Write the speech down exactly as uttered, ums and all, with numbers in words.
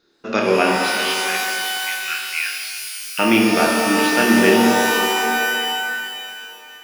parlants ha minvat constantment